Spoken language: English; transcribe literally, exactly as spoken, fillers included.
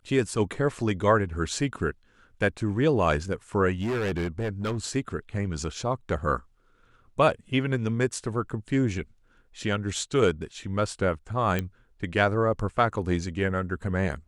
She had so carefully guarded her secret that to realize that for a year it had been no secret came as a shock to her. But even in the midst of her confusion, she understood that she must have time to gather up her faculties again under command.